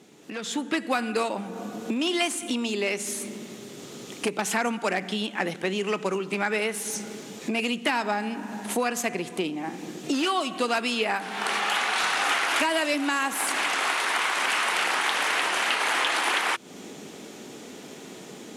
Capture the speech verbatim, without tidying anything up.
Lo supe cuando miles y miles que pasaron por aquí a despedirlo por última vez me gritaban «Fuerza Cristina». Y hoy todavía, cada vez más,